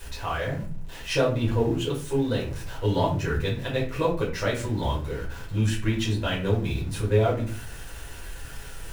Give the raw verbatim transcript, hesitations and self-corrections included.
Attire shall be hose of full length, a long jerkin, and a cloak a trifle longer. Loose breeches by no means, for they are be